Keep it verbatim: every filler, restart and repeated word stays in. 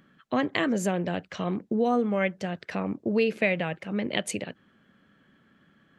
on Amazon dot com, Walmart dot com, Wayfair dot com, and Etsy dot com.